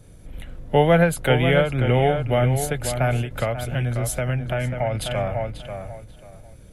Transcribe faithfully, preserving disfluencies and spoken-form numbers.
Over his career, Lowe won six Stanley Cups and is a seven-time All-Star.